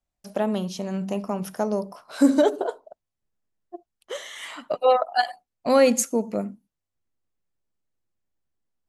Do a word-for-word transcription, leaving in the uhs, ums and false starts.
pra mente, né? Não tem como ficar louco. Ô, Oi, desculpa.